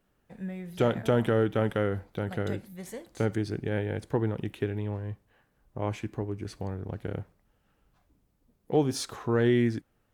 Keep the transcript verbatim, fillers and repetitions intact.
move. Don't there. don't go don't go don't like go. Don't visit. Don't visit. Yeah, yeah. It's probably not your kid anyway. Oh, she probably just wanted like a all this crazy.